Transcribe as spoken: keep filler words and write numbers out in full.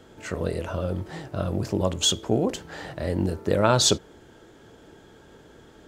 Troy at home uh, with a lot of support, and that there are support